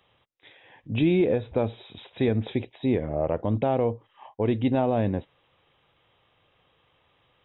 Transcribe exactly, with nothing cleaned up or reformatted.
Ĝi estas sciencfikcia rakontaro originala en